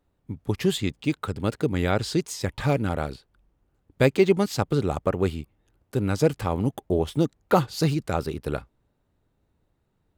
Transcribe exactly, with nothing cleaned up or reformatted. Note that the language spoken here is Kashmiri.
بہٕ چھس ییٚتہ کہ خدمت کہ معیار سۭتۍ سٮ۪ٹھاہ ناراض۔ پیکجہِ منٛز سپز لاپروٲہی، تہٕ نظر تھاونُک اوس نہٕ کانٛہہ صحیح تازٕ اطلاع۔